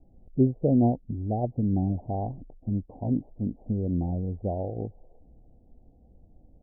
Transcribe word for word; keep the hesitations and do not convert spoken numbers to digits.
Is there not love in my heart and constancy in my resolve?